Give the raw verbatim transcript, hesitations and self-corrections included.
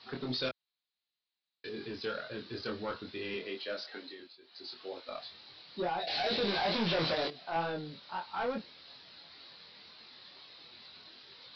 Is there is there work that the A H S can do to, to support that? Yeah, I, I can I can jump in. Um, I, I would